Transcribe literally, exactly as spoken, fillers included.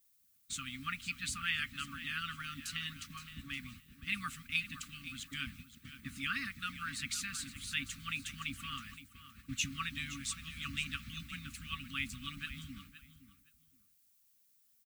So you want to keep this I A C number down around ten, twelve, maybe anywhere from eight to twelve is good. If the I A C number is excessive, say twenty, twenty-five, what you want to do is you'll need to open the throttle blades a little bit more.